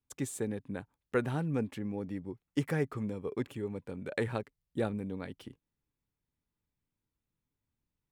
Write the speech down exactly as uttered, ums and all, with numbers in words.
ꯒꯤ ꯁꯦꯅꯦꯠꯅ ꯄ꯭ꯔꯙꯥꯟ ꯃꯟꯇ꯭ꯔꯤ ꯃꯣꯗꯤꯕꯨ ꯏꯀꯥꯏ ꯈꯨꯝꯅꯕ ꯎꯠꯈꯤꯕ ꯃꯇꯝꯗ ꯑꯩꯍꯥꯛ ꯌꯥꯝꯅ ꯅꯨꯡꯉꯥꯏꯈꯤ ꯫